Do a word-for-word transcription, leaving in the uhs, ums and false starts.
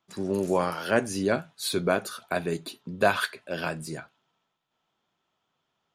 Nous pouvons voir Razzia se battre avec Dark Razzia.